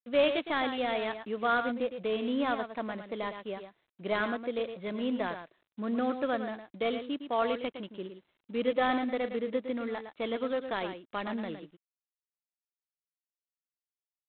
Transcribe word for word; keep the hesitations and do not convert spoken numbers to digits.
വേഗശാലിയായ യുവാവിന്റെ ദയനീയാവസ്ഥ മനസ്സിലാക്കിയ ഗ്രാമത്തിലെ ജമീന്ദാർ മുന്നോട്ട് വന്ന് ഡൽഹി പോളിടെക്നിക്കിൽ ബിരുദാനന്തര ബിരുദത്തിനുള്ള ചെലവുകൾക്കായി പണം നൽകി.